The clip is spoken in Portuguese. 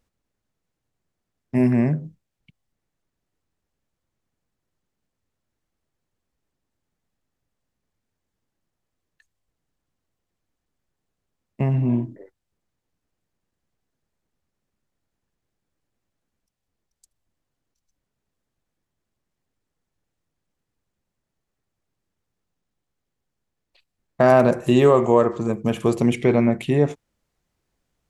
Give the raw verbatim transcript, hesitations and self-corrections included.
Uhum. Uhum. Cara, eu agora, por exemplo, minha esposa tá me esperando aqui,